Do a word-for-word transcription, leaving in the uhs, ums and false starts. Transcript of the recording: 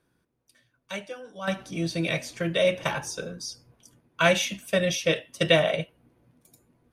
I don't like using extra day passes. I should finish it today.